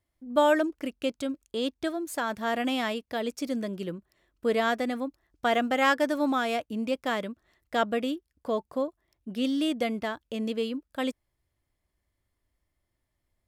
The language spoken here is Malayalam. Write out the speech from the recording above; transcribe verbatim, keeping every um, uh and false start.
ഫുട്ബോളും ക്രിക്കറ്റും ഏറ്റവും സാധാരണയായി കളിച്ചിരുന്നെങ്കിലും പുരാതനവും പരമ്പരാഗതവുമായ ഇന്ത്യക്കാരും കബഡി, ഖോ ഖോ, ഗില്ലി ദണ്ഡ എന്നിവയും കളിച്ചിട്ടുണ്ട്.